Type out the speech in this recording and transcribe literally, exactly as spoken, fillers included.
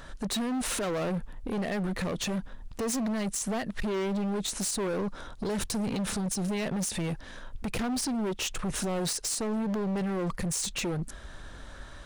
The term fallow in agriculture designates that period in which the soil, left to the influence of the atmosphere, becomes enriched with those soluble mineral constituents.